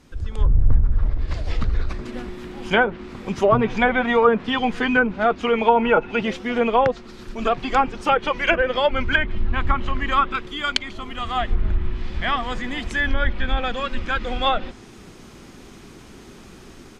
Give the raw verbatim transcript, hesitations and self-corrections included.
Timo. Schnell. Und vor allem schnell wieder die Orientierung finden, ja, zu dem Raum hier. Sprich, ich spiele den raus und habe die ganze Zeit schon wieder den Raum im Blick. Er kann schon wieder attackieren, gehe schon wieder rein. Ja, was ich nicht sehen möchte in aller Deutlichkeit nochmal.